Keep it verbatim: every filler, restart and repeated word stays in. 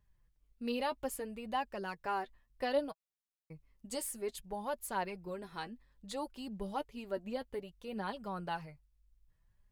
ਮੇਰਾ ਪਸੰਦੀਦਾ ਕਲਾਕਾਰ ਕਰਨ ਔਜਲਾ ਹੈ, ਜਿਸ ਵਿੱਚ ਬਹੁਤ ਸਾਰੇ ਗੁਣ ਹਨ ਜੋ ਕਿ ਬਹੁਤ ਹੀ ਵਧੀਆ ਤਰੀਕੇ ਨਾਲ ਗਾਉਂਦਾ ਹੈ।